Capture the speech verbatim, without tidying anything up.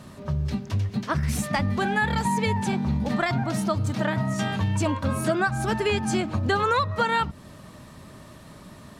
Ах, встать бы на рассвете, убрать бы в стол тетрадь. Тем, кто за нас в ответе, давно пора.